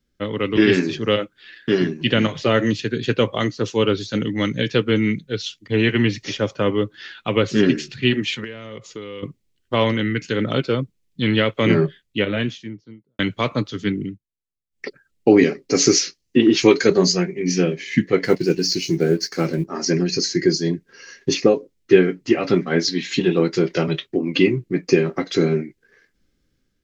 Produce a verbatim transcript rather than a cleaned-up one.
äh, oder logistisch Mhm. oder die dann Mhm. auch sagen, ich hätte, ich hätte auch Angst davor, dass ich dann irgendwann älter bin, es karrieremäßig geschafft habe. Aber es ist Mhm. extrem schwer für Frauen im mittleren Alter in Japan, Ja. die alleinstehend sind, einen Partner zu finden. Oh ja, das ist, ich, ich wollte gerade noch sagen, in dieser hyperkapitalistischen Welt, gerade in Asien habe ich das viel gesehen. Ich glaube, der, die Art und Weise, wie viele Leute damit umgehen, mit der aktuellen